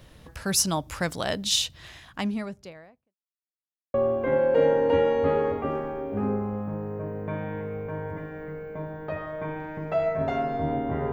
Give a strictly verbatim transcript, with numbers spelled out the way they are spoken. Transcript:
personal privilege. I'm here with Derek.